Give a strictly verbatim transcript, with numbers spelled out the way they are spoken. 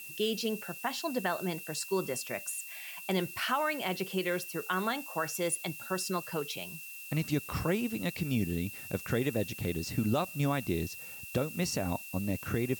engaging professional development for school districts, and empowering educators through online courses and personal coaching. And if you're craving a community of creative educators who love new ideas, don't miss out on their Creative